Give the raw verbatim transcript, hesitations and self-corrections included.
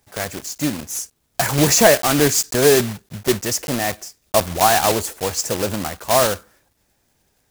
graduate students. I wish I understood the disconnect of why I was forced to live in my car